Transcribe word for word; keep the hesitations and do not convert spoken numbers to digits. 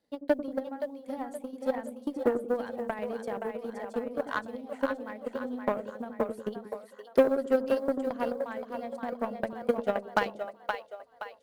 একটা dilemma-র মধ্যে আছি যে আমি কি করব? আমি বাইরে যাব কিনা? যেহেতু আমি আসলে মার্কেটিং নিয়ে পড়াশোনা করছি। তো যদি কোনো ভালো মাল্টিন্যাশনাল কোম্পানিতে জব পাই